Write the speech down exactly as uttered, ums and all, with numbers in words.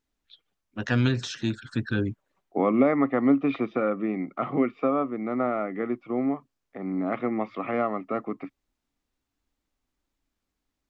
ما كملتش ليه في الفكرة دي؟ والله ما كملتش لسببين. اول سبب ان انا جالي تروما، ان اخر مسرحيه عملتها كنت